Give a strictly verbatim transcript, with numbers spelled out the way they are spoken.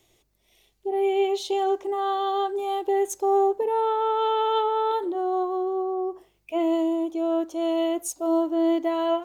Prišiel k nám nebeskou bránou, keď Otec povedal